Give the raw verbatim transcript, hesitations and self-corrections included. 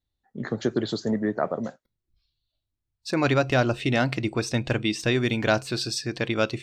il concetto di sostenibilità per me. Siamo arrivati alla fine anche di questa intervista, io vi ringrazio se siete arrivati